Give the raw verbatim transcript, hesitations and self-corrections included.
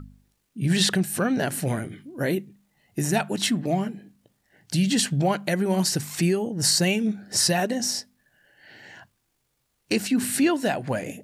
You just confirm that for him, right? Is that what you want? Do you just want everyone else to feel the same sadness? If you feel that way,